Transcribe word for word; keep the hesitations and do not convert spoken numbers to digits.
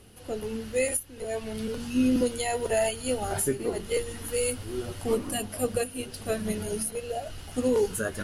Columbus niwe munyaburayi wa mbere wageze ku butaka bw'ahitwa Venezuela kuri ubu.